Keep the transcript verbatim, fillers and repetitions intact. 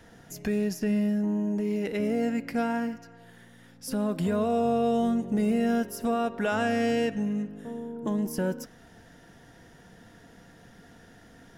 Bis in die Ewigkeit sag ja und mir zwar bleiben unser